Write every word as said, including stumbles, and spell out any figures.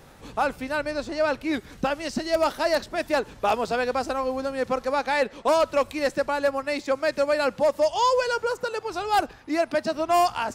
Al final Medo se lleva el kill. También se lleva Hayak Special. Vamos a ver qué pasa en Wildomir porque va a caer. Otro kill este para Lemon Nation. Metro va a ir al pozo. ¡Oh! El aplasta le puede salvar. Y el pechazo no.